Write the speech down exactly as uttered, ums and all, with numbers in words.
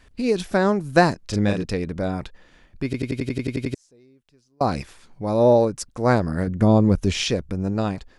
He had found that to meditate about, because it saved his life, while all its glamour had gone with the ship in the night.